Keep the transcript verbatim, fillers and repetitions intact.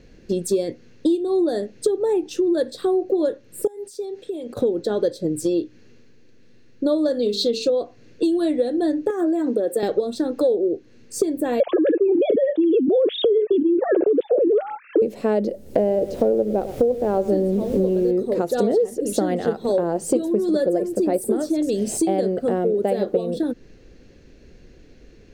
期间 Enolan 就卖出了超过三千片口罩的成绩。Nolan 女士说，因为人们大量的在网上购物，现在 We've had a total of about four thousand new customers sign up uh, since we released the face masks, and um, they have been